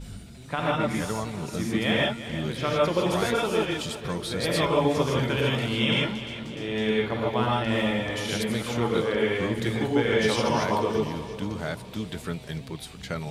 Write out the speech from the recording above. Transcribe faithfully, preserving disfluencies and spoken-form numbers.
Kanadis ציין, אפשר לעצור בדיספלסרים, הם לא מפרסמים יותר עניים, כמובן שתבדקו בשלוש מערכות. You do have two different inputs for channel